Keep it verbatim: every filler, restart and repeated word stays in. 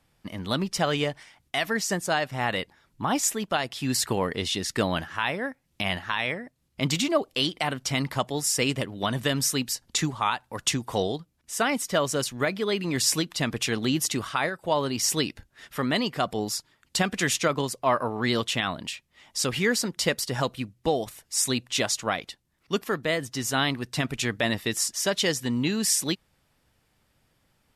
And let me tell you, ever since I've had it, my sleep I Q score is just going higher and higher. And did you know eight out of ten couples say that one of them sleeps too hot or too cold? Science tells us regulating your sleep temperature leads to higher quality sleep. For many couples, temperature struggles are a real challenge. So here are some tips to help you both sleep just right. Look for beds designed with temperature benefits, such as the new Sleep